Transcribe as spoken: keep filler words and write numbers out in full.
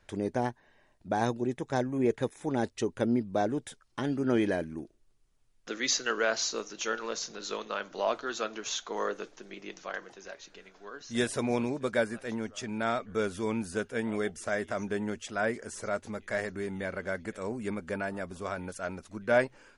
ሁኔታ በአህጉሪቱ ካሉ የከፉ ናቸው ከሚባሉት አንዱ ነው ይላሉ። The recent arrests of the journalists and the Zone nine bloggers underscore that the media environment is actually getting worse. የሰሞኑ በጋዜጠኞችና በዞን ዘጠኝ ዌብሳይት አምደኞች ላይ እስራት መካሄዱ የሚያረጋግጠው የመገናኛ ብዙሃን ነጻነት ጉዳይ